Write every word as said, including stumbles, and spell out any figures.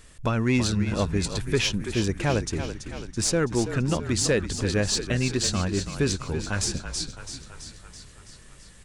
By reason of his deficient physicality, the cerebral cannot be said to possess any decided physical assets.